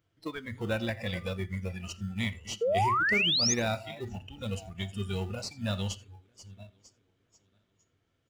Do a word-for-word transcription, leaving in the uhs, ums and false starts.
de mejorar la calidad de vida de los comuneros, ejecutar de manera ágil y oportuna los proyectos de obra asignados